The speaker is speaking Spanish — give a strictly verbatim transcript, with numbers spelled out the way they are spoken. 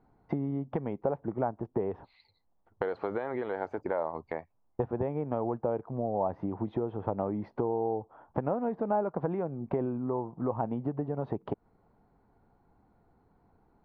Sí, que me vi todas las películas antes de eso. Pero después de Endgame lo dejaste tirado, ok. Después de Endgame no he vuelto a ver como así juicioso, o sea, no he visto, o sea, no, no he visto nada de lo que ha salido, ni que lo- los anillos de yo no sé qué.